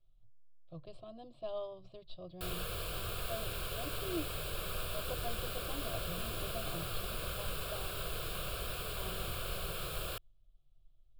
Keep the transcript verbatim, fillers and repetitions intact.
focus on themselves, their children. So once you set the prices of them, that really is an option to have them um,